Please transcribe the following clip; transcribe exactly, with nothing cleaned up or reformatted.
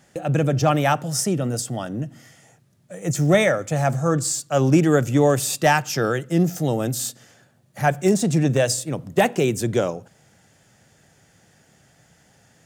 A bit of a Johnny Appleseed on this one. It's rare to have heard a leader of your stature and influence have instituted this, you know, decades ago.